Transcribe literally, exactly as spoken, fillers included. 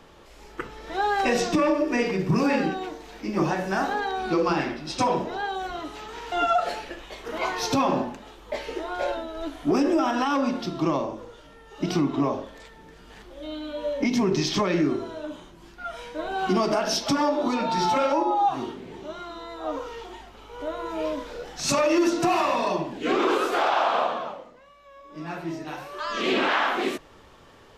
A storm may be brewing in your heart now, your mind. Storm. Storm. When you allow it to grow, it will grow. It will destroy you. You know, that storm will destroy you. So you storm. You storm. Enough is enough. Enough is